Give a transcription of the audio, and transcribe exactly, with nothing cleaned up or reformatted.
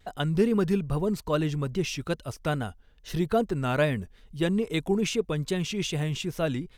अंधेरीमधील भवन्स कॉलेजमध्ये शिकत असताना श्रीकांत नारायण यांनी एकोणीसशे पंचाऐंशी शहाऐंशी साली